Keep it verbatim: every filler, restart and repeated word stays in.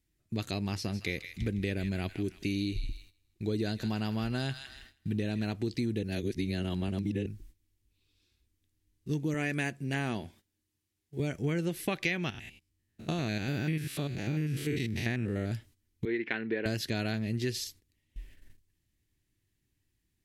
bakal masang kayak bendera merah putih. Gue jalan kemana-mana bendera merah putih udah aku tinggal nama Nabi dan look where I'm at now. Where where the fuck am I? Oh, I'm in fuck, I'm in freaking Canberra. Gue di Canberra sekarang and just